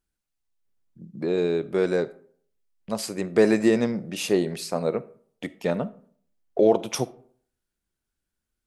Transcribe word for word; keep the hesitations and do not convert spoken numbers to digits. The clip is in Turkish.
Ee, böyle nasıl diyeyim, belediyenin bir şeyiymiş sanırım, dükkanı. Orada çok